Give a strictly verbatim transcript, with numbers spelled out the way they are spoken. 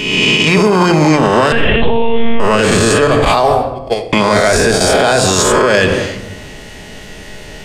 even when we run, run, is there a power? Oh my God, this guy's a spread.